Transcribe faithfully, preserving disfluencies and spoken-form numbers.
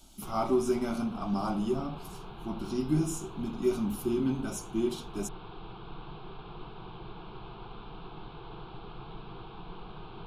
Fado-Sängerin Amalia Rodriguez mit ihren Filmen das Bild des